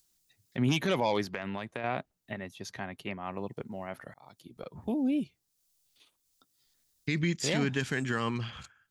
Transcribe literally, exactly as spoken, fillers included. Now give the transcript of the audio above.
I mean, he could have always been like that, and it just kind of came out a little bit more after hockey. But whoo-wee. He beats yeah. to a different drum.